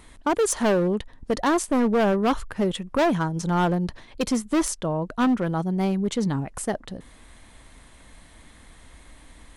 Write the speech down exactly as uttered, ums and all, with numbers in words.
Others hold that as there were rough-coated greyhounds in Ireland, it is this dog under another name which is now accepted.